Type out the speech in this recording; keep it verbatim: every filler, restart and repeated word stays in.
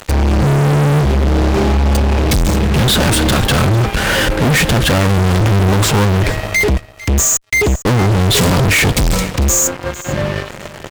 So I have to talk to Aaron. Maybe we should talk to Aaron and move forward. Oh, so I should.